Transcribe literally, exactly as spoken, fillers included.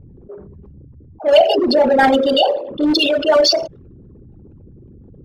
खोए की गुजिया बनाने के लिए किन चीजों की आवश्यकता